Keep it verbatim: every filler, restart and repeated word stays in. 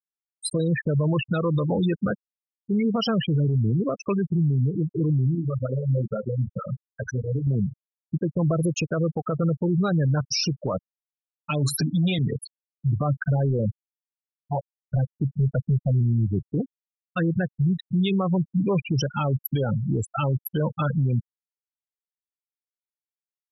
swoją świadomość narodową jednak nie uważają się za Rumunów, aczkolwiek Rumuni, Rumuni uważają Mołdawian za także za Rumunów. Tutaj są bardzo ciekawe pokazane porównania, na przykład Austrii i Niemiec. Dwa kraje o praktycznie takim samym języku, a jednak nikt nie ma wątpliwości, że Austria jest Austrią, a Niemcy